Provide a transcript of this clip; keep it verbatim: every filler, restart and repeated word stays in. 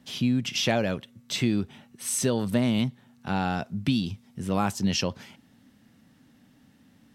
huge shout out to Sylvain, uh, B is the last initial.